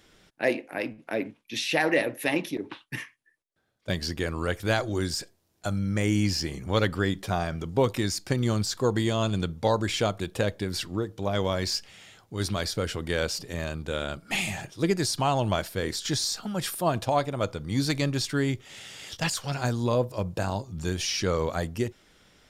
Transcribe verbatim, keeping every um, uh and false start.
I, I, I just shout out, thank you. Thanks again, Rick. That was amazing. What a great time. The book is Pinion Scorpion and the Barbershop Detectives. Rick Bleiweiss was my special guest. And uh, man, look at this smile on my face. Just so much fun talking about the music industry. That's what I love about this show. I get